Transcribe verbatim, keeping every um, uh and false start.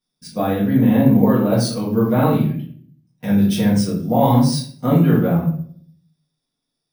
is by every man more or less overvalued, and the chance of loss undervalued.